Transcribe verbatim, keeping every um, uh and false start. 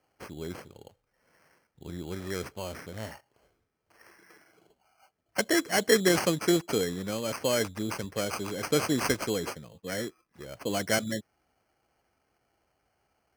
situational. What, you, what is your response to that? I think I think there's some truth to it, you know, as far as do's and practices, especially situational, right? Yeah. So like I mentioned.